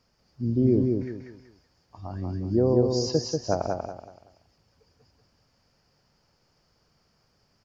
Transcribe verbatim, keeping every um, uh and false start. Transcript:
Luke, I'm your sister!